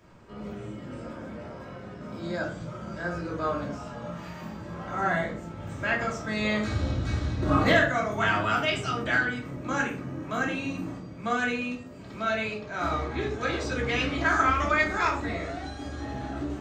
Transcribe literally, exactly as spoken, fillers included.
Yeah, that's a good bonus. Alright, backup spin. There go the Wow Wow. They so dirty. Money, money, money, money. Oh, you, well, you should have gave me her all the way across here.